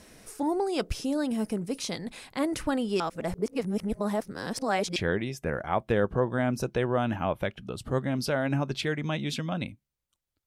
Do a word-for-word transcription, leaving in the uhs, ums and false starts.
formally appealing her conviction and twenty years after charities that are out there, programs that they run, how effective those programs are, and how the charity might use your money.